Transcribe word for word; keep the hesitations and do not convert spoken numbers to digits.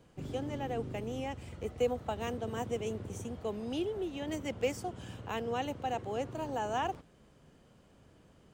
En la región de la Araucanía estemos pagando más de veinticinco mil millones de pesos anuales para poder trasladar